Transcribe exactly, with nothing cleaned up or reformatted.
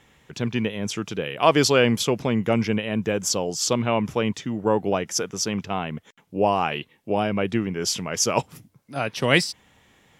Attempting to answer today. Obviously, I'm still playing Gungeon and Dead Cells. Somehow I'm playing two roguelikes at the same time. Why? Why am I doing this to myself? Uh, choice.